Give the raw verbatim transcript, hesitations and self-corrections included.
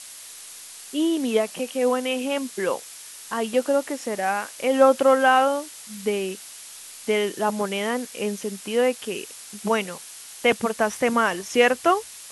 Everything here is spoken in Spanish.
Y mira que qué buen ejemplo. Ahí yo creo que será el otro lado de, de la moneda en, en sentido de que, bueno, te portaste mal, ¿cierto?